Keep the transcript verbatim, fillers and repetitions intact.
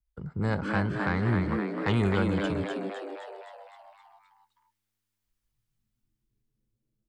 那韩韩语韩语歌你听。